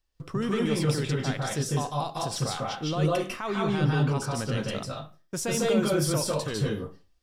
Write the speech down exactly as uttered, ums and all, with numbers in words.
Proving your security practices are up to scratch, like how you handle customer data. The same goes with S O C two.